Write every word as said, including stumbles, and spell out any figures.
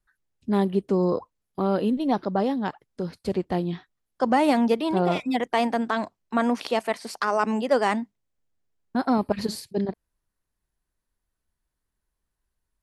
Nah gitu. Eh, ini nggak kebayang nggak tuh ceritanya? Kebayang. Jadi ini Kalau kayak nyeritain tentang manusia versus alam gitu kan? heeh, versus bener